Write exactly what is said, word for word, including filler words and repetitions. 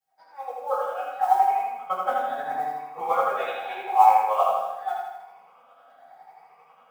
Whoever they see, I love.